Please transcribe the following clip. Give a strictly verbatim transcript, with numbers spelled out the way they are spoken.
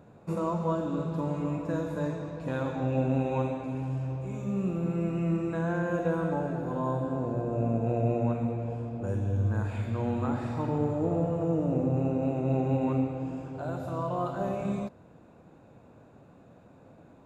فظلتم تفكهون إنا لمغرمون بل نحن محرومون أفرأيتم